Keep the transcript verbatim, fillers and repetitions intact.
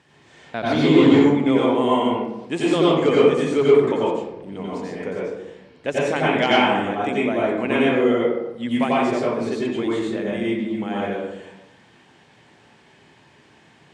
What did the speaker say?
Me and you, you know, um, this is gonna be good. This is good for the culture. You know what I'm saying? Because that's the kind of guy. I think like whenever you find yourself in a situation that maybe you might have